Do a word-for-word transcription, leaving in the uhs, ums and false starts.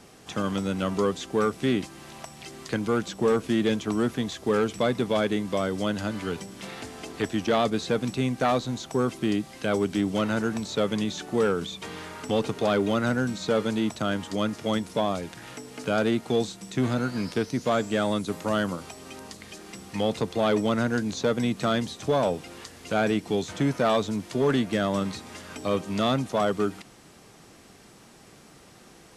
Determine the number of square feet. Convert square feet into roofing squares by dividing by one hundred. If your job is seventeen thousand square feet, that would be one hundred seventy squares. Multiply one hundred seventy times one point five. That equals two hundred fifty-five gallons of primer. Multiply one hundred seventy times twelve. That equals two thousand forty gallons of non-fibered